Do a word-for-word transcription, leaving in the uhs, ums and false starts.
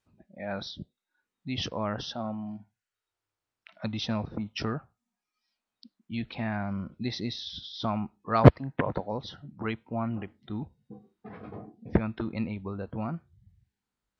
Yes, these are some additional feature. You can, this is some routing protocols, R I P one, R I P two, if you want to enable that one.